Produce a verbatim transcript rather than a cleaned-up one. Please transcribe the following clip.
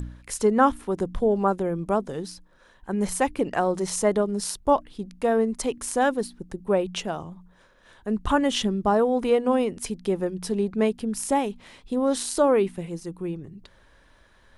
Enough were the poor mother and brothers, and the second eldest said on the spot he'd go and take service with the Grey Churl, and punish him by all the annoyance he'd give him till he'd make him say he was sorry for his agreement.